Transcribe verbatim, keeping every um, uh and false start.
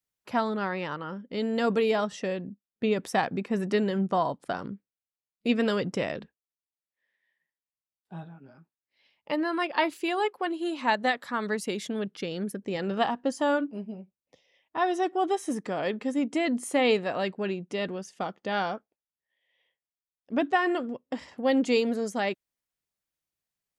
Kel and Ariana, and nobody else should be upset because it didn't involve them, even though it did. I don't know. And then, like, I feel like when he had that conversation with James at the end of the episode, mm-hmm. I was like, well, this is good, because he did say that, like, what he did was fucked up. But then when James was like,